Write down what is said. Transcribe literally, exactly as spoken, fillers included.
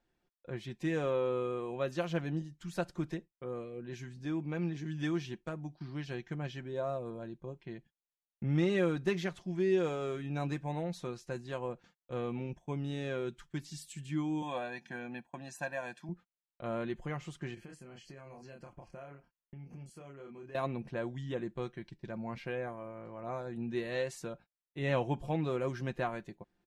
Euh, j'étais, euh, on va dire, j'avais mis tout ça de côté. Euh, les jeux vidéo, même les jeux vidéo, j'y ai pas beaucoup joué. J'avais que ma G B A euh, à l'époque. Et... Mais euh, dès que j'ai retrouvé euh, une indépendance, euh, c'est-à-dire euh, mon premier euh, tout petit studio avec euh, mes premiers salaires et tout, euh, les premières choses que j'ai fait, c'est m'acheter un ordinateur portable, une console moderne, donc la Wii à l'époque qui était la moins chère, euh, voilà, une D S, et euh, reprendre là où je m'étais arrêté, quoi.